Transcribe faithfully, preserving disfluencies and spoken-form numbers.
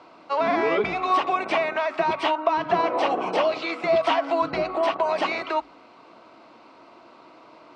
Porque nós tá com batata. Hoje cê vai fuder com o bonde do